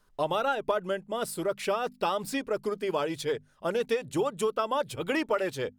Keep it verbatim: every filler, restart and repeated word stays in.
અમારા એપાર્ટમેન્ટમાં સુરક્ષા તામસી પ્રકૃતિવાળી છે અને તે જોતજોતામાં ઝઘડી પડે છે.